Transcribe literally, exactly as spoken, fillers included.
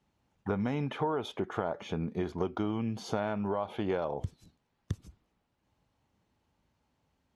The main tourist attraction is Lagoon San Rafael.